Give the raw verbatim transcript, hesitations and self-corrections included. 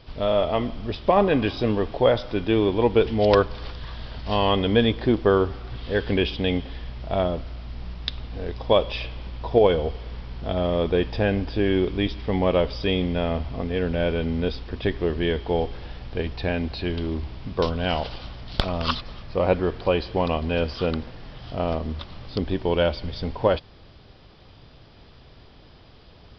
Uh, I'm responding to some requests to do a little bit more on the Mini Cooper air conditioning uh, clutch coil. Uh, they tend to, at least from what I've seen uh, on the internet in this particular vehicle, they tend to burn out. Um, so I had to replace one on this, and um, some people had asked me some questions.